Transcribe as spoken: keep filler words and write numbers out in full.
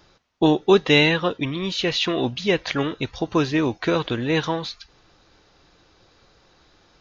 Au Oder, une initiation au biathlon est proposée au cœur de l'Herrenstation.